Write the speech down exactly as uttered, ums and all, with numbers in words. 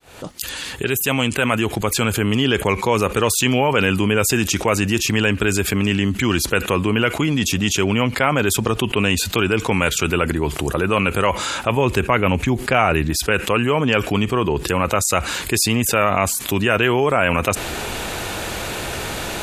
E restiamo in tema di occupazione femminile, qualcosa però si muove. Nel duemilasedici quasi diecimila imprese femminili in più rispetto al duemilaquindici, dice Unioncamere, soprattutto nei settori del commercio e dell'agricoltura. Le donne però a volte pagano più cari rispetto agli uomini alcuni prodotti. È una tassa che si inizia a studiare ora, è una tassa